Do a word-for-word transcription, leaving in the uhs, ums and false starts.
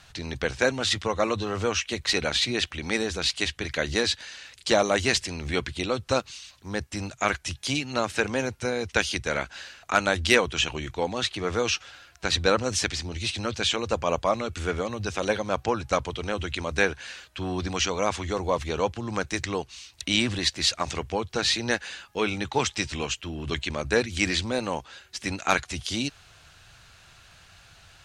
την υπερθέρμανση, προκαλώντας βεβαίως και ξηρασίες, πλημμύρες, δασικές πυρκαγιές και αλλαγές στην βιοποικιλότητα, με την Αρκτική να θερμαίνεται ταχύτερα. Αναγκαίο το εισαγωγικό μας και βεβαίως τα συμπεράσματα της επιστημονικής κοινότητας σε όλα τα παραπάνω επιβεβαιώνονται, θα λέγαμε, απόλυτα από το νέο ντοκιμαντέρ του δημοσιογράφου Γιώργου Αυγερόπουλου με τίτλο «Η ύβρις της ανθρωπότητας». Είναι ο ελληνικός τίτλος του ντοκιμαντέρ, γυρισμένο στην Αρκτική.